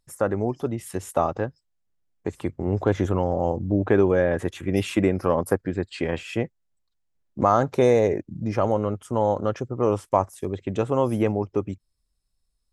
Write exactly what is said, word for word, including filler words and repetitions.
estate molto dissestate, perché comunque ci sono buche dove se ci finisci dentro non sai più se ci esci, ma anche, diciamo, non sono- non c'è proprio lo spazio, perché già sono vie molto piccole